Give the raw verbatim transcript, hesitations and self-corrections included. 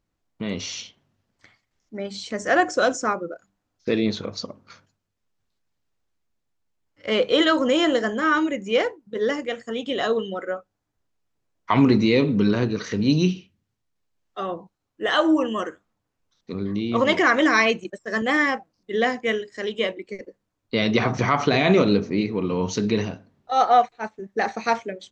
ماشي. مش هسألك سؤال صعب بقى. سأليني سؤال صعب. آه، ايه الأغنية اللي غناها عمرو دياب باللهجة الخليجي لأول مرة؟ عمرو دياب باللهجة الخليجي. اه، لأول مرة. أغنية خليجي. كان عاملها عادي بس غناها باللهجة الخليجي قبل كده. يعني دي حف- في حفلة يعني ولا في ايه ولا هو مسجلها؟ اه اه، في حفلة، لا في حفلة مش